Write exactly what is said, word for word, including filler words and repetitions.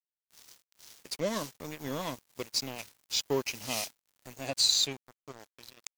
It's warm, don't get me wrong, but it's not scorching hot, and that's super cool because it's